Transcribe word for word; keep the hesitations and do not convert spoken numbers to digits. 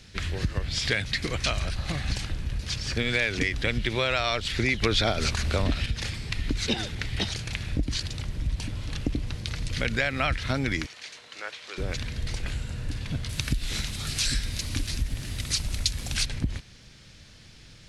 twenty-four hours. twenty-four hours. Similarly, twenty-four hours free prasadam. Come on. But they are not hungry. Not for that.